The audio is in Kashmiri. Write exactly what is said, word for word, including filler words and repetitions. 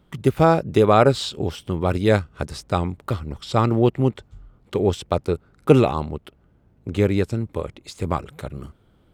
دفاع دیوارس اوس نہٕ واریاہ حدس تام کانٛہہ نۄقصان ووتمُت تہٕ اوس پتہٕ قٕلہٕ آمُت گیریژن پٲٹھۍ استعمال کرنہٕ۔